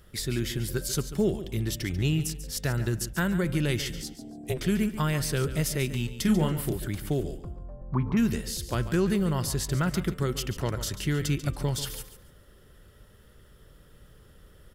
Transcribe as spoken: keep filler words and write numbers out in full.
Solutions that support industry needs, standards and regulations, including I S O S A E two one four three four. We do this by building on our systematic approach to product security across